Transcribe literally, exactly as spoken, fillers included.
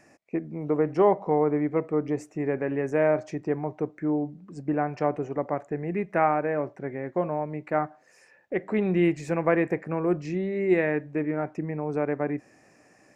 che- dove gioco devi proprio gestire degli eserciti, è molto più sbilanciato sulla parte militare, oltre che economica, e quindi ci sono varie tecnologie, devi un attimino usare vari